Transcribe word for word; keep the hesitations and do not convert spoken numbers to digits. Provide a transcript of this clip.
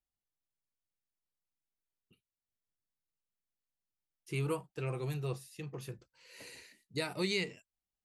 Sí, bro, te lo recomiendo cien por ciento. Ya, oye,